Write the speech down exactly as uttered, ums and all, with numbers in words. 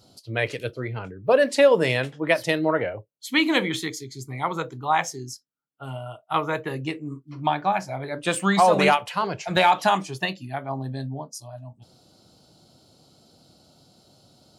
to make it to three hundred. But until then, we got ten more to go. Speaking of your six sixes thing, I was at the glasses. Uh, I was at the getting my glasses. I mean, I've just recently. Oh, the optometrist. The optometrist. Thank you. I've only been once, so I don't know.